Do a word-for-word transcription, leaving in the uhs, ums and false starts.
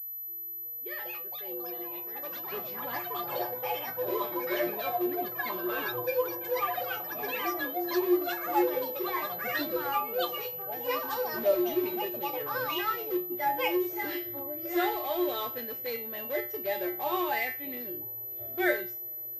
Yeah, the same as many answers. Would you like some? Oh, there you go. You need to come to my house. No, you need to come here. So Olaf and the stableman worked together all afternoon. First,